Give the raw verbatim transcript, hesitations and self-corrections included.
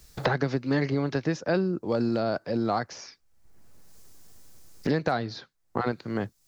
حط حاجة في دماغي وانت تسأل ولا العكس؟ اللي انت عايزه. وانا تمام.